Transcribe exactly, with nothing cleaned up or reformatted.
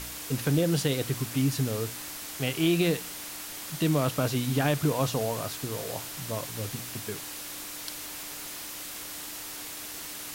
en fornemmelse af, at det kunne blive til noget. Men ikke, det må jeg også bare sige, jeg blev også overrasket over, hvor, hvor vildt det blev.